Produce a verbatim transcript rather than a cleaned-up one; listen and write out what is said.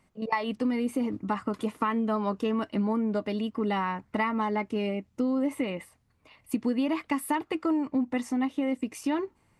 Y ahí tú me dices bajo qué fandom o qué mo- mundo, película, trama, la que tú desees. Si pudieras casarte con un personaje de ficción,